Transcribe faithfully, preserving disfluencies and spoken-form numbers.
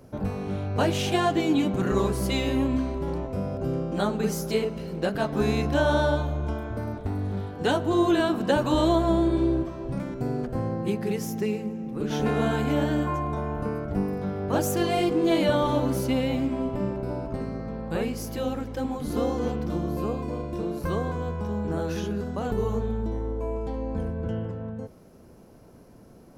Пощады не просим, нам бы степь до копыта, да пуля вдогон и кресты вышивает. Последняя осень по истертому золоту, золоту, золоту наших погон.